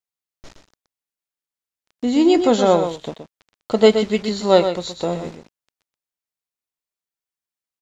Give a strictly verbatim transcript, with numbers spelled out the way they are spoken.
Извини, пожалуйста, когда я тебе дизлайк поставил.